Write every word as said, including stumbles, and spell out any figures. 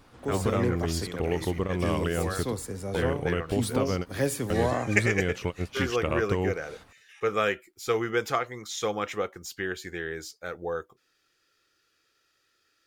Obranným spolok obranná aliance, on je postavený na územie členských štátov. But like, so we've been talking so much about conspiracy theories at work.